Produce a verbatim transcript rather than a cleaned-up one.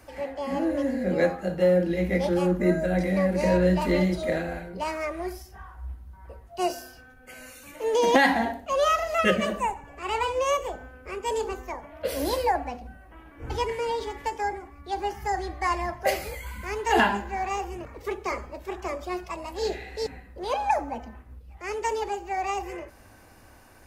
Verdader lekker goed in drager kada chica. Dah vamos. Tes. Ini ada apa? Ada mana? Anta ni fasso. Ini lobat. Jab mere shatta tono ye fasso bibalo ko. Anta ni zorazna. Furtan, furtan shalt Allah. Ini lobat. Anta ni fasso razna.